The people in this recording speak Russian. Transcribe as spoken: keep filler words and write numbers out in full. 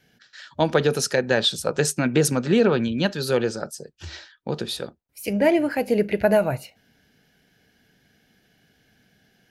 он пойдет искать дальше. Соответственно, без моделирования нет визуализации. Вот и все. Всегда ли вы хотели преподавать?